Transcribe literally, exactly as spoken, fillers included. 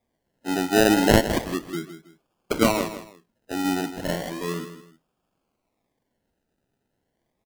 and the then monstrous, dark, and metallic.